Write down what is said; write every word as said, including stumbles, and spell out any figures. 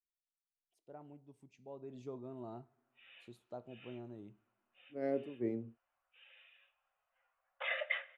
Esperar muito do futebol deles jogando lá. Não sei se tu tá acompanhando aí. É, tô vendo.